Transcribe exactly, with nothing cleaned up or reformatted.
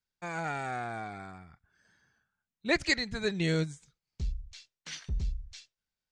Let's get into the news.